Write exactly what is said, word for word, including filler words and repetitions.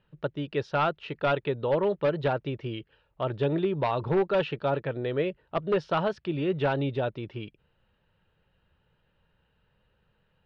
पति के साथ शिकार के दौरों पर जाती थी और जंगली बाघों का शिकार करने में अपने साहस के लिए जानी जाती थी।